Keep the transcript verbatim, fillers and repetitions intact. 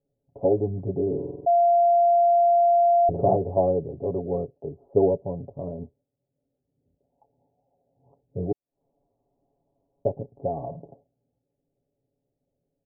told them to do. They tried hard, they go to work, they show up on time. They work second jobs.